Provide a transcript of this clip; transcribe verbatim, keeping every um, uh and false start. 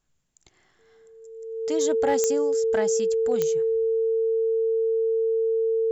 ты же просил спросить позже